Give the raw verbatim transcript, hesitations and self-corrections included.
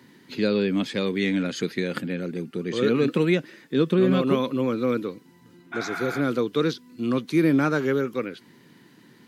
girado demasiado bien en la Sociedad General de Autores. Pues, el otro día... El otro día no, no, no, no, no, no, no. La Sociedad General de Autores no tiene nada que ver con esto.